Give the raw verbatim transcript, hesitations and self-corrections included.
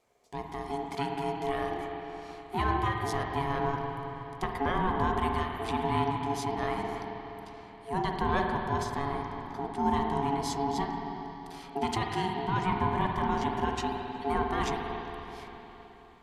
Это интриги драли, я так запела, так мало добрega v življenju tu se najde. Juda toliko postane, kultura doline suza, dečaki Božje dobrota može proći neopažen.